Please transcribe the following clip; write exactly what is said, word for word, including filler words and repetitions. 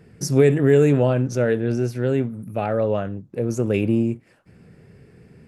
This win really one. Sorry, there's this really viral one. It was a lady.